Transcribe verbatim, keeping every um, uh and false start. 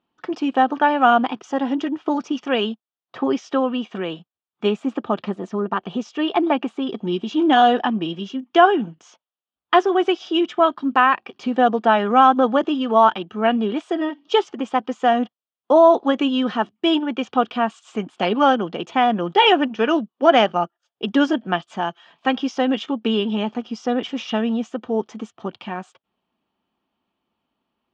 Welcome to Verbal Diorama, episode one hundred forty-three, Toy Story three. This is the podcast that's all about the history and legacy of movies you know and movies you don't. As always, a huge welcome back to Verbal Diorama, whether you are a brand new listener just for this episode, or whether you have been with this podcast since day one, or day ten, or day one hundred, or whatever. It doesn't matter. Thank you so much for being here. Thank you so much for showing your support to this podcast.